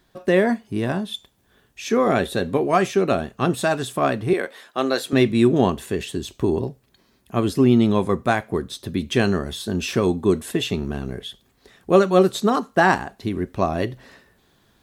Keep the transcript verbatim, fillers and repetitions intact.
up there?" he asked. "Sure," I said, "but why should I? I'm satisfied here, unless maybe you want to fish this pool." I was leaning over backwards to be generous and show good fishing manners. Well, it, well, it's not that," he replied.